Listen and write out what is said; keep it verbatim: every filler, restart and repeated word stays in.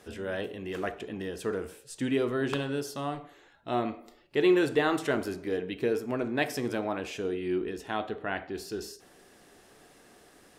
right, in the electro, in the sort of studio version of this song. Um, getting those downstrums is good because one of the next things I want to show you is how to practice this